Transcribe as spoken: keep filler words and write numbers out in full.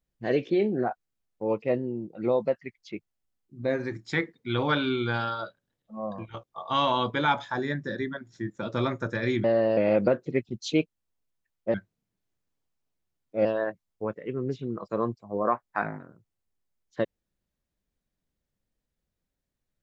هاري كين لا، هو كان اللي هو باتريك تشيك. باتريك تشيك اللي هو ال اه. اللي- اه اه بيلعب حاليا تقريبا في في اتلانتا تقريبا. آه، باتريك تشيك. آه آه، هو تقريبا مشي من اتلانتا، هو راح آه